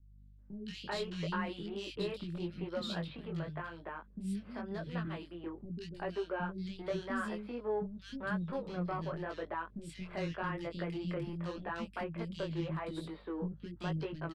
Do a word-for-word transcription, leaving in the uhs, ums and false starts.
ꯑꯩ ꯑꯥꯏ ꯚꯤ ꯑꯦꯗꯁꯀꯤ ꯐꯤꯚꯝ ꯑꯁꯤꯒꯤ ꯃꯇꯥꯡꯗ ꯁꯝꯂꯞꯅ ꯍꯥꯏꯕꯤꯌꯨ, ꯑꯗꯨꯒ ꯂꯩꯅꯥ ꯑꯁꯤꯕꯨ ꯉꯥꯛꯊꯣꯛꯅꯕ ꯍꯣꯠꯅꯕꯗ ꯁꯔꯀꯥꯔꯅ ꯀꯔꯤ ꯀꯔꯤ ꯊꯧꯗꯥꯡ ꯄꯥꯏꯈꯠꯄꯒꯦ ꯍꯥꯏꯕꯗꯨꯁꯨ ꯃꯇꯦꯛ